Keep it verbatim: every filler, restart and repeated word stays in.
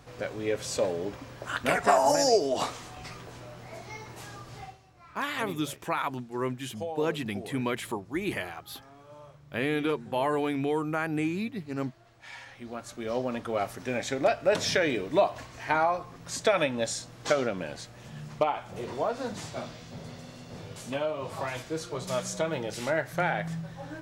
that we have sold. Rock Not and roll! I have this problem where I'm just budgeting too much for rehabs. I end up borrowing more than I need, and I'm... He wants, we all want to go out for dinner. So let, let's show you. Look how stunning this totem is. But it wasn't stunning. No, Frank, this was not stunning. As a matter of fact,